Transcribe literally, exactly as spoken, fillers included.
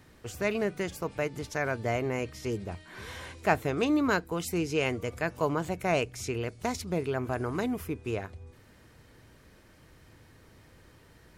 Στέλνετε στο πέντε σαράντα ένα εξήντα. Κάθε μήνυμα κοστίζει έντεκα κόμμα δεκαέξι λεπτά συμπεριλαμβανομένου ΦΠΑ.